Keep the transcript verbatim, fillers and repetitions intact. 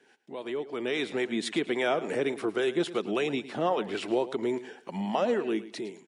Well, the Oakland A's may be skipping out and heading for Vegas, but Laney College is welcoming a minor league team.